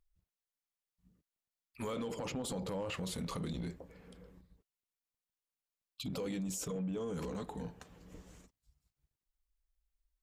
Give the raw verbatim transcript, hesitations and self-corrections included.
Ouais, non, franchement, Santorin, je pense que c'est une très bonne idée. Tu t'organises ça en bien et voilà quoi.